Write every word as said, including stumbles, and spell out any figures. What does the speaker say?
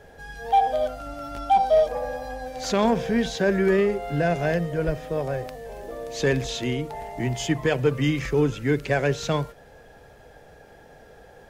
S'en fut saluée la reine de la forêt. Celle-ci, une superbe biche aux yeux caressants,